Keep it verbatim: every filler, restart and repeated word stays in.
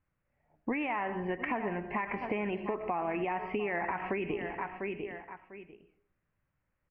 Riaz is a cousin of Pakistani footballer Yasir Afridi. Afridi. Afridi.